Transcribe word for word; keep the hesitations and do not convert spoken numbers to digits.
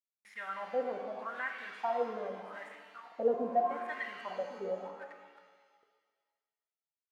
Siano quello controllati il file e la completezza delle informazioni.